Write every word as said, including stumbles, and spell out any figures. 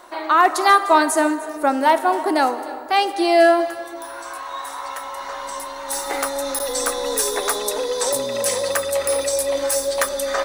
Archana Konsam from Laifang Kuno. Thank you.